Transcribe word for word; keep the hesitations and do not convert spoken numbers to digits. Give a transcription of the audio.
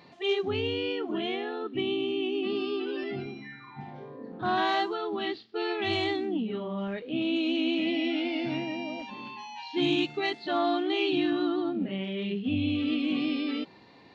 We will be. I will whisper in your ear secrets only you may hear.